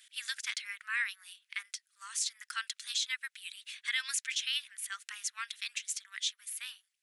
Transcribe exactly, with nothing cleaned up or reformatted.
He looked at her admiringly, and, lost in the contemplation of her beauty, had almost betrayed himself by his want of interest in what she was saying.